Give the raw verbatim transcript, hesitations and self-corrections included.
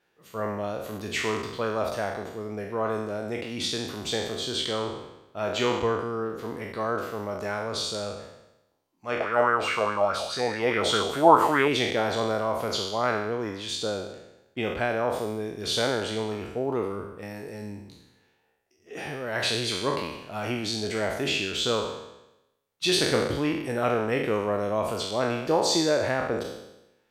from uh, from Detroit to play left tackle for them. They brought in uh, Nick Easton from San Francisco, uh, Joe Burger from a guard from uh, Dallas, uh, Mike Reynolds from uh, San Diego. So four free agent guys on that offensive line, and really just uh, you know Pat Elflein, the, the center, is the only holdover, and, and actually he's a rookie. Uh, he was in the draft this year, so just a complete and utter makeover on that offensive line. You don't see that happen